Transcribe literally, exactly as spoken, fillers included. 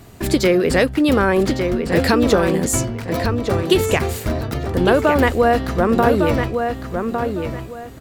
to do is open your mind to do is and come join us and come join Gift Gaff, the mobile network run by you. Network run by you.